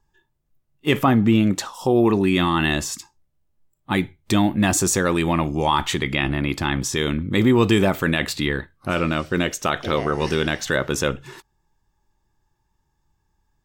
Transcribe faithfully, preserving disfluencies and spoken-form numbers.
If I'm being totally honest, I don't necessarily want to watch it again anytime soon. Maybe we'll do that for next year. I don't know. For next October, yeah. We'll do an extra episode.